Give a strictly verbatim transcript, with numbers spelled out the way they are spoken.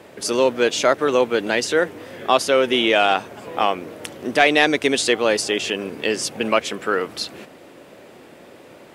It's a little bit sharper, a little bit nicer. Also, the uh, um, dynamic image stabilization has been much improved.